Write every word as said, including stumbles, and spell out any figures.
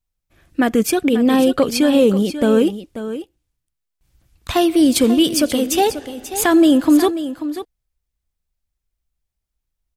mà từ trước đến nay cậu chưa hề nghĩ tới. Thay vì chuẩn bị cho cái chết, sao mình không giúp?